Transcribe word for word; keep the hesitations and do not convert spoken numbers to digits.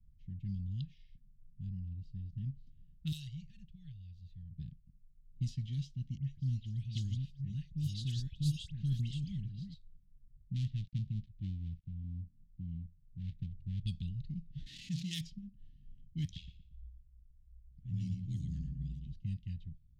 Sir Jim Amash, I don't know how to say his name, uh, he editorializes here a bit. He suggests that the X-Men's roster of lackluster, post-Kirby artists might have something to do with um, the lack of probability in the X-Men, which, I mean, poor Warner Bros. Just can't catch a